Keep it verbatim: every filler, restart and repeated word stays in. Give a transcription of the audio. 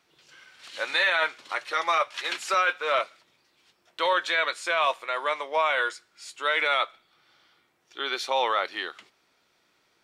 And then I come up inside the door jamb itself and I run the wires straight up through this hole right here.